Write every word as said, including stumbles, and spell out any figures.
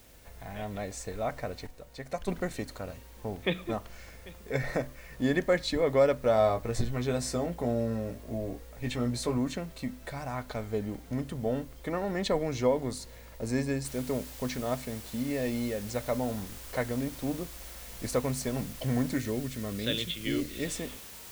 Ah, mas sei lá, cara, tinha que tá, tinha que tá tudo perfeito, caralho. Oh, não. E ele partiu agora pra, pra sétima geração com o Hitman Absolution, que, caraca, velho, muito bom. Porque normalmente alguns jogos, às vezes eles tentam continuar a franquia e eles acabam cagando em tudo. Isso tá acontecendo com muito jogo ultimamente. Silent Hill. E esse...